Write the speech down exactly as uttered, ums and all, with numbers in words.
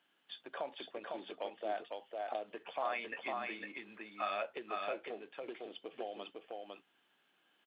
the consequences, consequences of that, of that uh, decline, uh, decline in the in the, uh, in the total, uh, in the total business performance performance